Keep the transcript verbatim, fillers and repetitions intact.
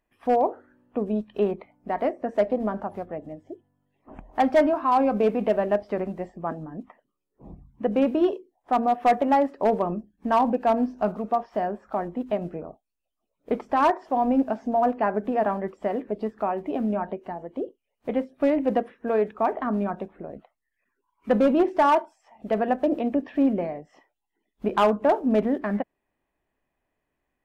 four to week eight, that is the second month of your pregnancy. I'll tell you how your baby develops during this one month. The baby from a fertilized ovum now becomes a group of cells called the embryo. It starts forming a small cavity around itself, which is called the amniotic cavity. It is filled with a fluid called amniotic fluid. The baby starts developing into three layers: the outer, middle and the